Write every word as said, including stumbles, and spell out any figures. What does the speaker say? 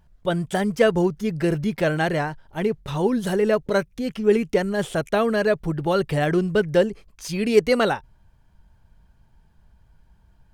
पंचांच्या भोवती गर्दी करणाऱ्या आणि फाऊल झालेल्या प्रत्येक वेळी त्यांना सतावणाऱ्या फुटबॉल खेळाडूंबद्दल चीड येते मला.